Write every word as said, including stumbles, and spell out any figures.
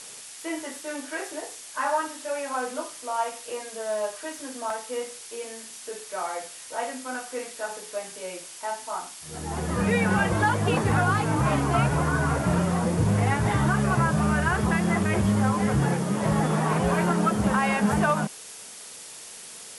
Since it's soon Christmas, I want to show you how it looks like in the Christmas market in Stuttgart, right in front of Königsgasse twenty-eight. Have fun! Do you want lucky to ride I am so